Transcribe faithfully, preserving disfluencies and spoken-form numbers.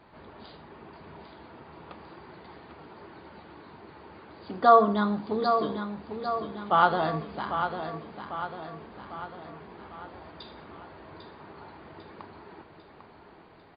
Sigaw ng puso, ng puso, Father and Son, Father and Son, Father and Son, Father and Son.